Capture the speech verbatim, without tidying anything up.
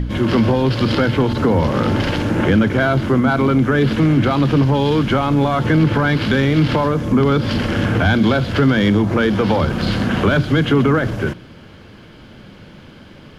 To compose the special score. In the cast were Madeline Grayson, Jonathan Hull, John Larkin, Frank Dane, Forrest Lewis, and Les Tremaine, who played the voice. Les Mitchell directed.